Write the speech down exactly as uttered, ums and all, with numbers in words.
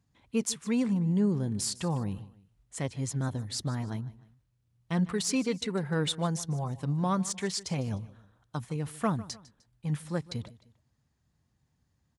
"It's really Newland's story," said his mother, smiling, and proceeded to rehearse once more the monstrous tale of the affront inflicted.